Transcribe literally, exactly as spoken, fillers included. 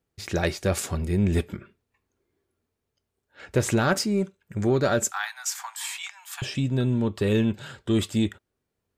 leichter von den Lippen. Das Lati wurde als eines von vielen verschiedenen Modellen durch die